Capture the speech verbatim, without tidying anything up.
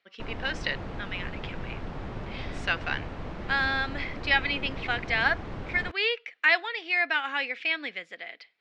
I'll keep you posted. Oh my god, I can't wait. So fun. Um, do you have anything fucked up for the week? I want to hear about how your family visited.